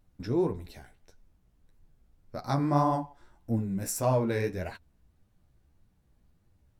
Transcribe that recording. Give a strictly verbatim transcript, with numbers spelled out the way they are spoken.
جور می کرد. و اما اون مثال درخت